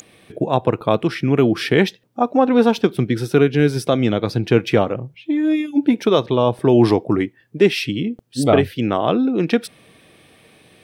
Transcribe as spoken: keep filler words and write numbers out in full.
cu uppercut-ul și nu reușești, acum trebuie să aștepți un pic să se regenereze stamina ca să încerci iară. Și e un pic ciudat la flow-ul jocului. Deși, spre da. final, începi